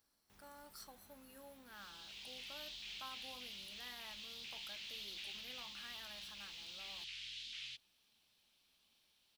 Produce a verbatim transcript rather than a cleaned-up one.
ก็เขาคงยุ่งอ่ะกูก็ตาบวมอย่างนี้แหละมึงปกติกูไม่ได้ร้องไห้อะไรขนาดนั้นหรอก